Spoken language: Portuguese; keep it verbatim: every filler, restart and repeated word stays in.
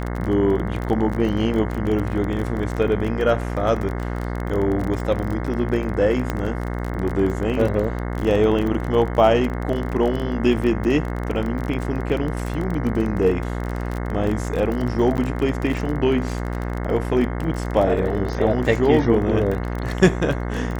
do, de como eu ganhei meu primeiro videogame. Foi uma história bem engraçada. Eu gostava muito do Ben dez, né, do desenho, uhum. E aí eu lembro que meu pai comprou um D V D pra mim pensando que era um filme do Ben dez, mas era um jogo de PlayStation dois. Aí eu falei, putz pai, é um, é um jogo, jogo, né?